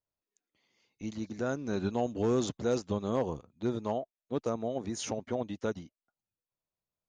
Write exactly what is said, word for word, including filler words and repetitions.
Il y glane de nombreuses places d'honneur, devenant notamment vice-champion d'Italie.